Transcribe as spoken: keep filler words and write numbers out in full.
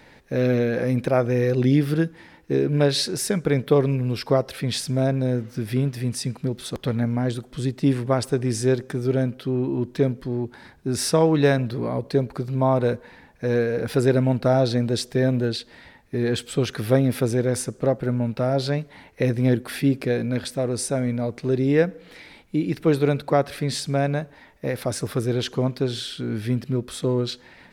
a entrada é livre, mas sempre em torno, nos quatro fins de semana, de vinte, vinte e cinco mil pessoas. O retorno é mais do que positivo, basta dizer que durante o tempo, só olhando ao tempo que demora a fazer a montagem das tendas, as pessoas que vêm a fazer essa própria montagem, é dinheiro que fica na restauração e na hotelaria, e depois durante quatro fins de semana é fácil fazer as contas, vinte mil pessoas